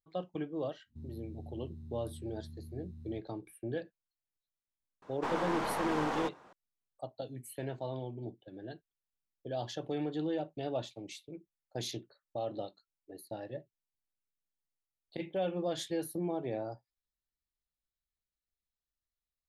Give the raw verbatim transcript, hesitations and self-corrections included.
Pilotlar Kulübü var bizim okulun, Boğaziçi Üniversitesi'nin Güney Kampüsü'nde. Orada ben iki sene önce, hatta üç sene falan oldu muhtemelen. Böyle ahşap oyamacılığı yapmaya başlamıştım. Kaşık, bardak vesaire. Tekrar bir başlayasım var ya.